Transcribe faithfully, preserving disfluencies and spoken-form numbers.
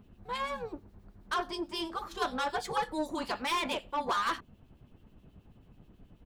แม่งเอาจริงๆก็ส่วนน้อยก็ช่วยกูคุยกับแม่เด็กปะวะ